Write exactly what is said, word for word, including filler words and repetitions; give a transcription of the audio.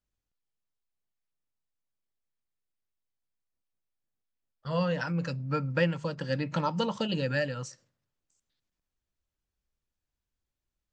اه يا عم، كانت ب- باينه في وقت غريب، كان عبد الله اخويا اللي جايبها لي اصلا.